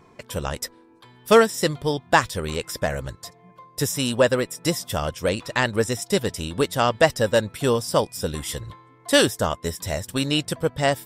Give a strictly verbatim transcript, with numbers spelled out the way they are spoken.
electrolyte for a simple battery experiment to see whether its discharge rate and resistivity which are better than pure salt solution. To start this test, we need to prepare